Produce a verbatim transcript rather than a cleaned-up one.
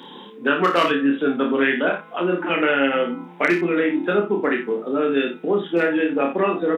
dermatologist என்ற முறையில் அதற்கான படிப்புகளை சிறப்பு படிப்பு, அதாவது போஸ்ட் கிராஜுவேட்டுக்கு அப்புறம் சிறப்பு